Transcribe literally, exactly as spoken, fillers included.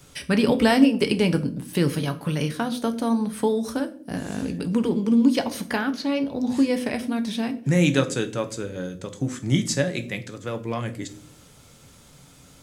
Maar die opleiding, ik denk dat veel van jouw collega's dat dan volgen. Uh, ik bedoel, moet je advocaat zijn om een goede F R F-naar te zijn? Nee, dat, dat, dat hoeft niet. Hè. Ik denk dat het wel belangrijk is